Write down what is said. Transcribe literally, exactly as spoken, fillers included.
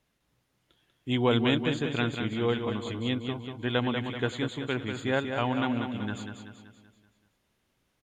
Igualmente se transfirió el conocimiento de la modificación superficial a una multinacional.